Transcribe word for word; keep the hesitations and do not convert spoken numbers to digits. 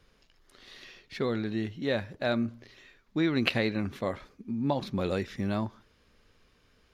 Sure, Lydia. Yeah, um, we were in Caden for most of my life, you know.